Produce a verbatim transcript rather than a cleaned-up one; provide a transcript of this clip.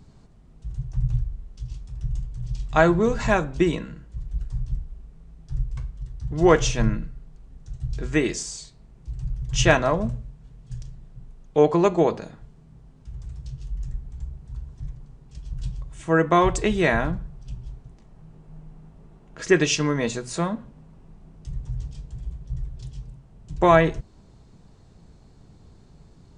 I will have been watching this channel около года. For about a year. К следующему месяцу. By